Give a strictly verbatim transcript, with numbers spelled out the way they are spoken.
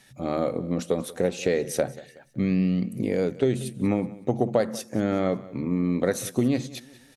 что он сокращается. То есть покупать российскую нефть